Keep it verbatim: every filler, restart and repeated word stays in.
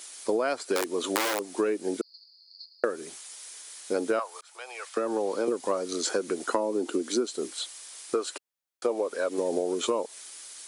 The last egg was one of great enjoyability, and doubtless many ephemeral enterprises had been called into existence, thus giving a somewhat abnormal result.